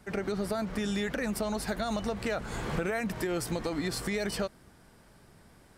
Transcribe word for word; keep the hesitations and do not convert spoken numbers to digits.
रॉपियस आसान तिल लीटर इंसान हेकान मतलब क्या रेंट मतलब इस फेयर